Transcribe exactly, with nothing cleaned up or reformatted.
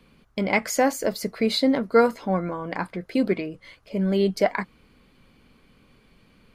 An excess of secretion of growth hormone after puberty can lead to acne.